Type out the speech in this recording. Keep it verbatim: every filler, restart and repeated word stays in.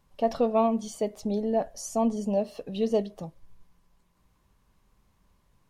quatre-vingt-dix-sept mille cent dix-neuf vieux habitants.